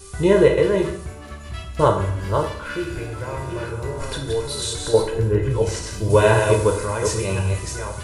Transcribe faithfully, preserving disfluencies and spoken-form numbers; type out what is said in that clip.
Near the L A thunder creeping down towards the spot in the east where it was rising